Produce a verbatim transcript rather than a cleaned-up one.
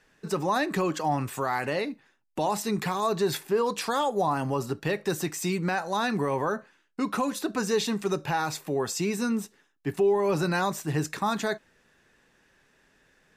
Of line coach on Friday, Boston College's Phil Trautwein was the pick to succeed Matt Limegrover, who coached the position for the past four seasons before it was announced that his contract